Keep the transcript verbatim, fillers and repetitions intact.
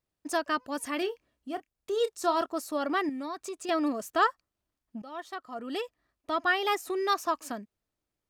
मञ्चका पछाडि यति चर्को स्वरमा नचिच्याउनुहोस् त। दर्शकहरूले तपाईँलाई सुन्न सक्छन्।